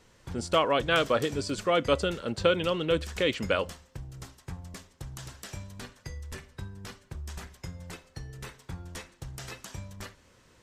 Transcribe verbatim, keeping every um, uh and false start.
Then start right now by hitting the subscribe button and turning on the notification bell.